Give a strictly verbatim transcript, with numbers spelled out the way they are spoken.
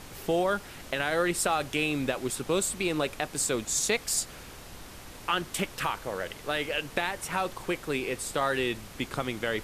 four, and I already saw a game that was supposed to be in like episode six on TikTok already. Like, that's how quickly it started becoming very